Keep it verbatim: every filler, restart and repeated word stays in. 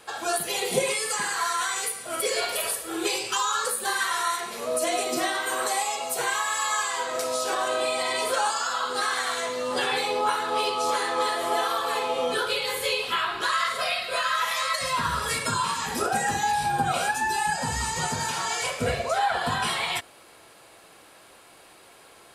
Was in his eyes, did a kiss for me on the slide, taking time to make time, showing me that he's all mine, learning from each other, flowing, looking to see how much we grow, and the only boy who can reach me.